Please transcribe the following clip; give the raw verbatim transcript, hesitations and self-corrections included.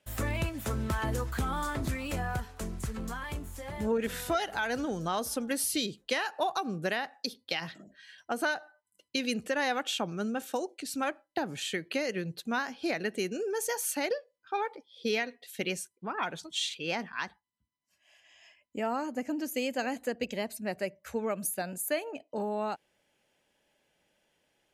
Hvorfor er det noen av oss som blir syke, og andre ikke? Altså, i vinter har jeg vært sammen med folk som har vært døvsyke rundt meg hele tiden, mens jeg selv har vært helt frisk. Hva er det som skjer her? Ja, det kan du si. Det er et begrep som heter quorum sensing, og